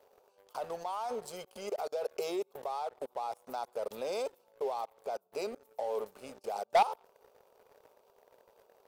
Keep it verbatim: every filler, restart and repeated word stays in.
हनुमान जी की अगर एक बार उपासना कर लें तो आपका दिन और भी ज्यादा